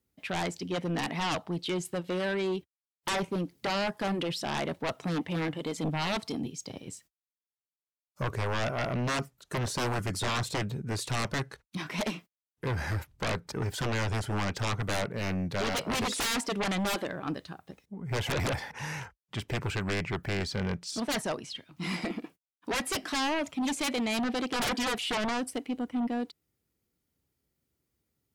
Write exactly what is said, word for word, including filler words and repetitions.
tries to give them that help, which is the very, I think, dark underside of what Planned Parenthood is involved in these days. Okay, well, I'm not going to say we've exhausted this topic. Okay. But we have so many other things we want to talk about, and... Uh, we've, we've exhausted one another on the topic. Yes, right. Just people should read your piece, and it's... Well, that's always true. What's it called? Can you say the name of it again? Or do you have show notes that people can go to?